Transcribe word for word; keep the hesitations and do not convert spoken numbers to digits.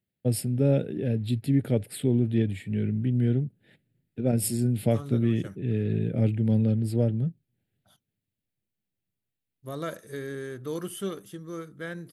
aslında yani ciddi bir katkısı olur diye düşünüyorum. Bilmiyorum. Ben sizin farklı Anladım bir hocam. e, argümanlarınız var mı? Valla e, doğrusu şimdi bu- ben